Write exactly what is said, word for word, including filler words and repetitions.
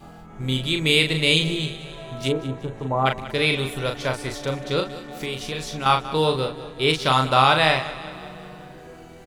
मिगी मेद नेईं ही जे इस स्मार्ट घरेलू सुरक्षा सिस्टम च फेशियल शनाखत होग। एह् शानदार ऐ!